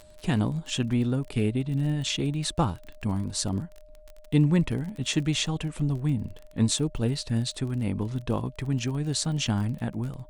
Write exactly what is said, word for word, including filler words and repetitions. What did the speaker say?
Kennel should be located in a shady spot during the summer. In winter, it should be sheltered from the wind and so placed as to enable the dog to enjoy the sunshine at will.